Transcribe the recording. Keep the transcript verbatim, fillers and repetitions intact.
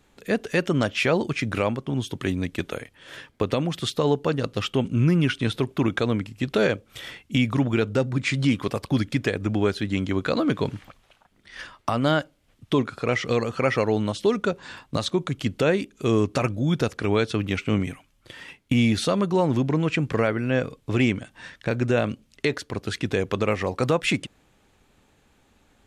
Это, это начало очень грамотного наступления на Китай, потому что стало понятно, что нынешняя структура экономики Китая и, грубо говоря, добыча денег, вот откуда Китай добывает свои деньги в экономику, она только хороша, хороша ровно настолько, насколько Китай торгует и открывается внешнему миру. И самое главное, выбрано очень правильное время, когда экспорт из Китая подорожал, когда вообще